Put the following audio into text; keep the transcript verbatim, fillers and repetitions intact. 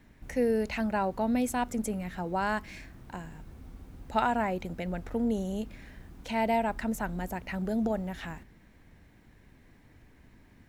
คือทางเราก็ไม่ทราบจริงๆนะคะว่าเพราะอะไรถึงเป็นวันพรุ่งนี้แค่ได้รับคำสั่งมาจากทางเบื้องบนนะคะ